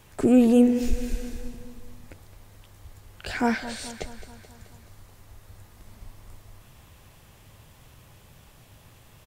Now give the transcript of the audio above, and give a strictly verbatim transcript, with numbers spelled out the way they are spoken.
green cast